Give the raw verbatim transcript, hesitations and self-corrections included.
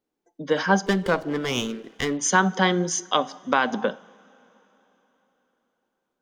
the husband of the main, and sometimes of Badb.